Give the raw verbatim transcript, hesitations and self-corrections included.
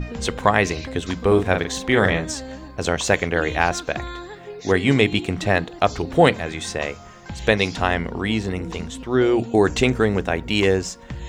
surprising because we both have experience as our secondary aspect, where you may be content, up to a point as you say, spending time reasoning things through or tinkering with ideas,